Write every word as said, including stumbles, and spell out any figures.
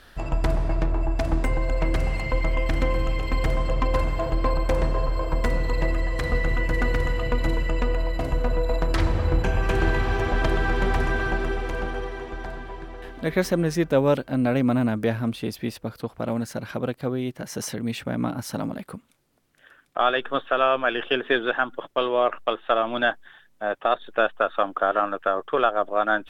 ډاکټر صاحب نذیر داور نړۍ مننه بیا هم چې اس بي اس پښتو خبرونه سره خبرې کوي. تاسو سره مې شوم. السلام علیکم. علیکم السلام. علي خیل صاحب زه هم په خپل وار خپل سلامونه تاسو ته تاسو همکارانو ته ټول افغانان